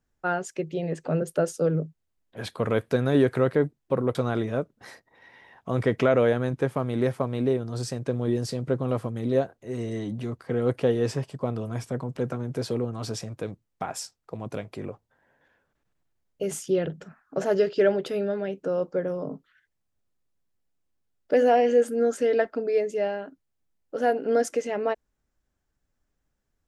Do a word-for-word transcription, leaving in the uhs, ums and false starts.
paz que tienes cuando estás solo. Es correcto, ¿no? Yo creo que por la personalidad, aunque claro, obviamente familia es familia y uno se siente muy bien siempre con la familia, eh, yo creo que hay veces que cuando uno está completamente solo uno se siente en paz, como tranquilo. Es cierto. O sea, yo quiero mucho a mi mamá y todo, pero pues a veces, no sé, la convivencia, o sea, no es que sea mal,